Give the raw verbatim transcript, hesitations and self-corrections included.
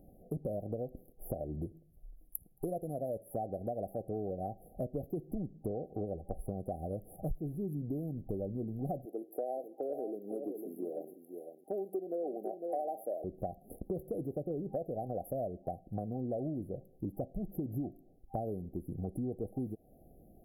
e perdere soldi. E la tenerezza, guardare la foto ora, è perché tutto, ora la posso notare, è così evidente dal mio linguaggio del corpo e le mie decisioni. Punto numero uno, ho la felpa, perché i giocatori di poker hanno la felpa, ma non la uso, il cappuccio è giù, parentesi, motivo per cui